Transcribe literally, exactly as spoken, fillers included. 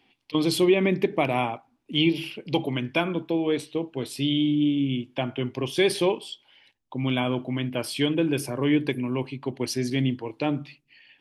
Entonces, obviamente, para ir documentando todo esto, pues sí, tanto en procesos como en la documentación del desarrollo tecnológico, pues es bien importante.